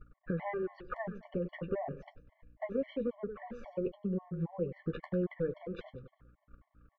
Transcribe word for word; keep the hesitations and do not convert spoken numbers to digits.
Her hands pressed against her breast, as if she was repressing an inward voice which claimed her attention.